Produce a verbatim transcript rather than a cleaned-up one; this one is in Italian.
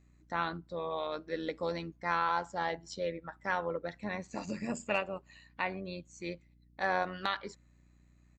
tanto delle cose in casa e dicevi, ma cavolo, perché non è stato castrato agli inizi? Ehm, ma